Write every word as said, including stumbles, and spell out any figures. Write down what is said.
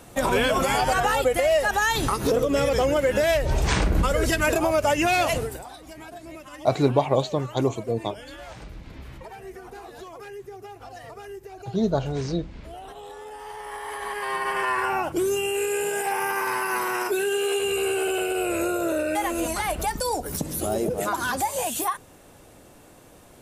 मैं बताऊंगा बेटे अरुण के मैटर में बताइए। قتل البحر اصلا حلو في الجو طبعا اكيد عشان الزيت. क्या तू पागल है क्या?